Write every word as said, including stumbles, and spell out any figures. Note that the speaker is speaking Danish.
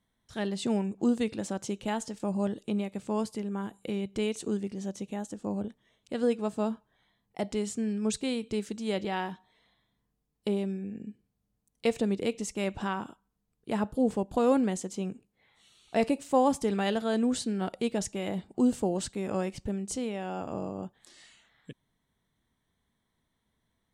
relation udvikler sig til kæresteforhold, end jeg kan forestille mig øh, dates udvikler sig til kæresteforhold. Jeg ved ikke hvorfor. At det er sådan, måske det er fordi at jeg øh, efter mit ægteskab har jeg har brug for at prøve en masse ting. Og jeg kan ikke forestille mig allerede nu sådan at ikke at skal udforske og eksperimentere og